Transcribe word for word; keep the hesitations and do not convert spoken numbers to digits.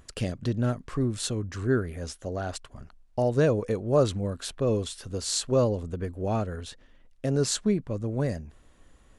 camp did not prove so dreary as the last one, although it was more exposed to the swell of the big waters and the sweep of the wind.